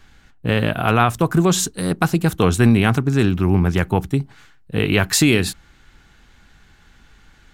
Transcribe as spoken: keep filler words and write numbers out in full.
Ε, αλλά αυτό ακριβώς έπαθε και αυτός. Δεν, οι άνθρωποι δεν λειτουργούν με διακόπτη. Ε, οι αξίες